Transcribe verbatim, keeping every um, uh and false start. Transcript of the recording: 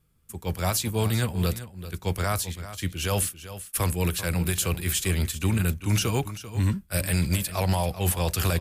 voor coöperatiewoningen, omdat de coöperaties in principe zelf verantwoordelijk zijn om dit soort investeringen te doen. En dat doen ze ook. Mm-hmm. Uh, en niet allemaal overal tegelijk